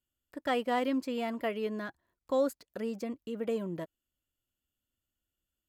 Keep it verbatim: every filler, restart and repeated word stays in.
കൈകാര്യം ചെയ്യാൻ കഴിയുന്ന കോസ്റ്റ് റീജൺ ഇവിടെയുണ്ട്.